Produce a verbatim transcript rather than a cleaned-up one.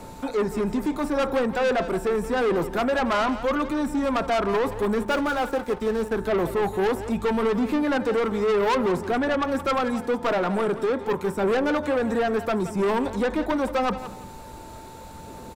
El científico se da cuenta de la presencia de los cameraman, por lo que decide matarlos con esta arma láser que tiene cerca los ojos. Y como lo dije en el anterior video, los cameraman estaban listos para la muerte porque sabían a lo que vendrían esta misión, ya que cuando están a